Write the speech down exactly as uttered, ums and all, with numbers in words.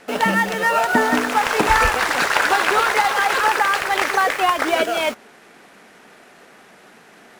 Tangan dulu, tangan sepertinya Beju dan Aiko sangat menikmati hadiahnya.